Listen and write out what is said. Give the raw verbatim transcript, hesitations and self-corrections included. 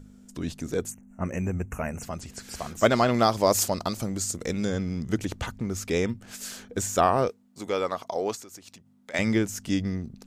durchgesetzt. Am Ende mit dreiundzwanzig zu zwanzig. Meiner Meinung nach war es von Anfang bis zum Ende ein wirklich packendes Game. Es sah sogar danach aus, dass sich die Bengals gegen